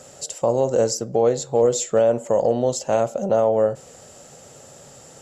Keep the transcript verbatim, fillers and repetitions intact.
Followed as the boy's horse ran for almost half an hour.